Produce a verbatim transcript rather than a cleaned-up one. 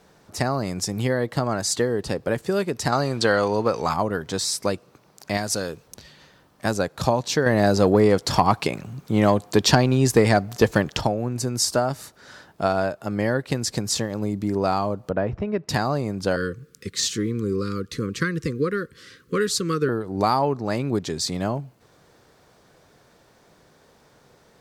Italians, and here I come on a stereotype, but I feel like Italians are a little bit louder, just like as a as a culture and as a way of talking. You know, the Chinese, they have different tones and stuff. Uh, Americans can certainly be loud, but I think Italians are extremely loud too. I'm trying to think, what are what are some other loud languages, you know?